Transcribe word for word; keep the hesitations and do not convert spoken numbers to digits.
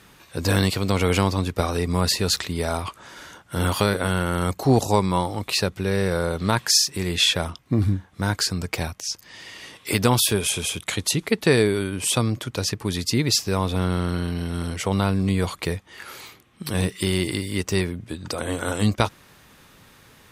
Le dernier écrivain dont j'avais jamais entendu parler, Moacir Scliar, un, re, un court roman qui s'appelait euh, Max et les chats, mm-hmm. Max and the Cats. Et dans ce, ce, cette critique était, euh, somme toute, assez positive, et c'était dans un, un journal new-yorkais. Et, et il était dans une partie